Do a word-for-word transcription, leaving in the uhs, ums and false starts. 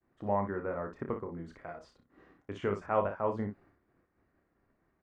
longer than our typical newscast. It shows how the housing